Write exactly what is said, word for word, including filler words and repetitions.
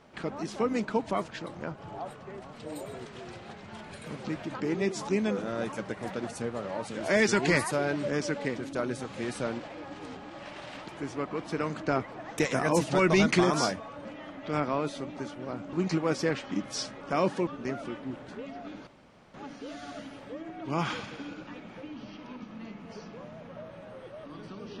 Ist voll mit dem Kopf aufgeschlagen, ja. Und liegt die Beine jetzt drinnen. Äh, ich glaube, der kommt da nicht selber raus. Er ist, ist okay. Sein. Er ist okay. Dürfte alles okay sein. Das war Gott sei Dank der, der, der Auffallwinkel jetzt da heraus. Und das war, der Winkel war sehr spitz. Der Auffall in dem Fall gut. Wow.